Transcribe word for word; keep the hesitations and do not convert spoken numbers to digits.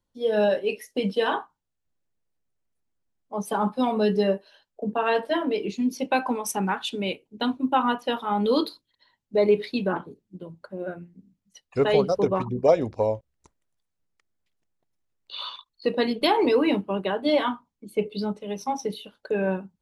Puis, euh, Expedia. Bon, c'est un peu en mode euh, comparateur, mais je ne sais pas comment ça marche. Mais d'un comparateur à un autre, ben, les prix varient. Donc, euh, c'est pour Tu veux ça qu'on il regarde faut depuis voir. Dubaï ou pas? C'est pas l'idéal, mais oui, on peut regarder, hein. Si c'est plus intéressant, c'est sûr que